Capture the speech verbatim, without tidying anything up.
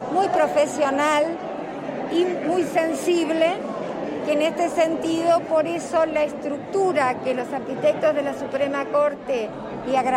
Muy profesional y muy sensible, que en este sentido, por eso la estructura que los arquitectos de la Suprema Corte y